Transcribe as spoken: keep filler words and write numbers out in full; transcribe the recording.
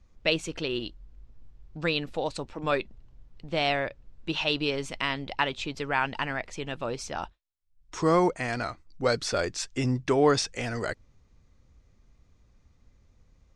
basically reinforce or promote their behaviors and attitudes around anorexia nervosa. Pro-Ana websites endorse anorexia.